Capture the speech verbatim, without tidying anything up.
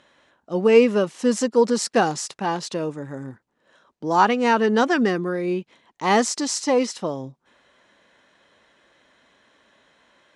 A wave of physical disgust passed over her, blotting out another memory as distasteful.